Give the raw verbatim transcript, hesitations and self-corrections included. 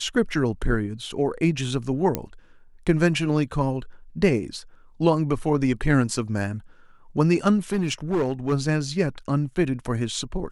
scriptural periods or ages of the world, conventionally called days, long before the appearance of man, when the unfinished world was as yet unfitted for his support.